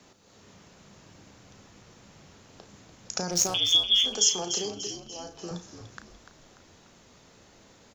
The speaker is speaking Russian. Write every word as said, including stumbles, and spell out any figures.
тарзан надо смотреть бесплатно